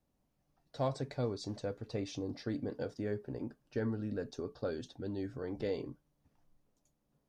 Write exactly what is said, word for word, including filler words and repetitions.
Tartakower's interpretation and treatment of the opening generally led to a closed, maneuvering game.